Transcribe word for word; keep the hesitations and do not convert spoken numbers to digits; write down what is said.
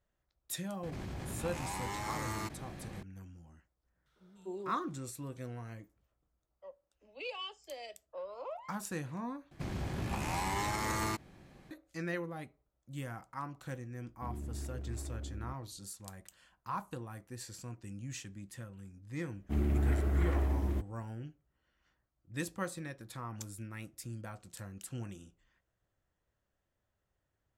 tell such and such I don't want to talk to them no more. Ooh. I'm just looking like. We all said, uh? I said, huh? And they were like, yeah, I'm cutting them off for such and such. And I was just like, I feel like this is something you should be telling them because we are all grown. This person at the time was nineteen, about to turn twenty.